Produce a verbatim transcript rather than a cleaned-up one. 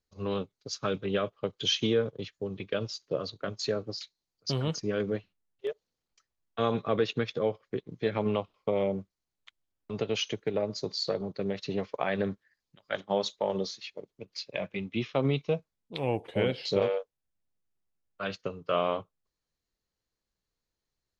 nur das halbe Jahr praktisch hier. Ich wohne die ganze, also ganz Jahres, das Mhm. ganze Jahr über hier. Ähm, aber ich möchte auch, wir, wir haben noch ähm, andere Stücke Land sozusagen und da möchte ich auf einem noch ein Haus bauen, das ich halt mit Airbnb vermiete Okay, und äh, stark. vielleicht dann da